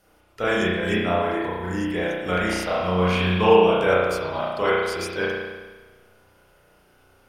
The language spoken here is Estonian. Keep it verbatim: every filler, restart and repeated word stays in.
Tallinna linnavolikogu liige Larissa Novošilova teatas oma toetusest, et